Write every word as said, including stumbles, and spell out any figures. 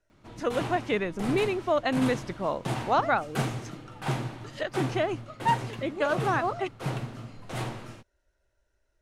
To look like it is meaningful and mystical. What? Gross. That's okay. It goes on.